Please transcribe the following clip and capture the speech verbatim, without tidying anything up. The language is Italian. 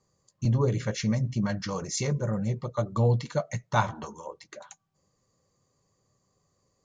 I due rifacimenti maggiori si ebbero in epoca gotica e tardo-gotica.